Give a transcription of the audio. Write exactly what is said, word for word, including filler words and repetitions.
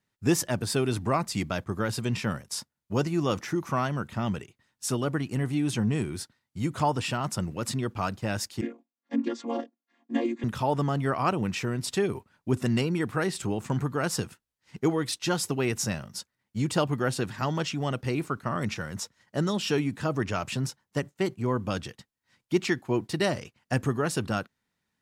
This episode is brought to you by Progressive Insurance. Whether you love true crime or comedy, celebrity interviews or news, you call the shots on what's in your podcast queue. And guess what? Now you can call them on your auto insurance too with the Name Your Price tool from Progressive. It works just the way it sounds. You tell Progressive how much you want to pay for car insurance, and they'll show you coverage options that fit your budget. Get your quote today at progressive dot com.